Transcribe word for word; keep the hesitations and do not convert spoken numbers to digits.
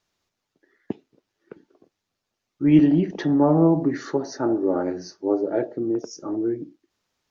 We leave tomorrow before sunrise, was the alchemist's only